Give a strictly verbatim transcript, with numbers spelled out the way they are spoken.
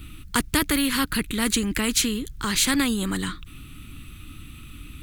आत्ता तरी हा खटला जिंकायची आशा नाहीये मला.